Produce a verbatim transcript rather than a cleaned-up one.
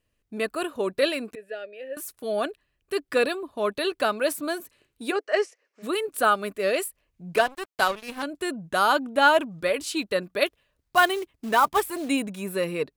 مےٚ کوٚر ہوٹل انتظامیہس فون تہٕ کٔرٕم ہوٹل کمرس منٛز یوٚت أسۍ وٕنۍ ژامٕتۍ ٲسۍ گندٕ تولیہٚن تہٕ داغدار بیڈ شیٹن پیٹھ پنٕنۍ ناپسندیدگی ظٲہر۔